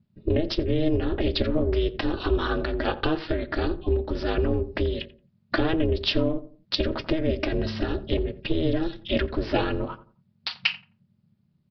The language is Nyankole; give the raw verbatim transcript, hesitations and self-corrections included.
n'ekibiina ekirikugaita amahanga ga Africa omu kuzaana omupiira kandi nikyo kirikutebeekanisa emipiira erikuzaanwa.